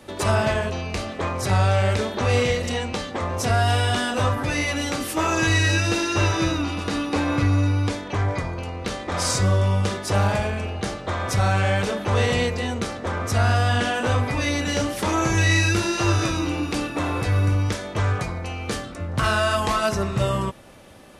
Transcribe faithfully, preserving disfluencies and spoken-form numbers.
Tired, tired of waiting, tired of waiting for you. So tired, tired of waiting, tired of waiting for you. I was alone.